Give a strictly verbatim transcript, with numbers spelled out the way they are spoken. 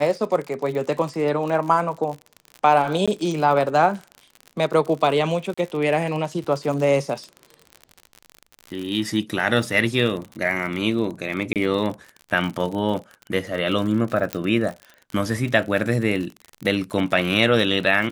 eso porque pues yo te considero un hermano co- para mí y la verdad me preocuparía mucho que estuvieras en una situación de esas. Sí, sí, claro, Sergio, gran amigo. Créeme que yo tampoco desearía lo mismo para tu vida. No sé si te acuerdes del, del compañero, del gran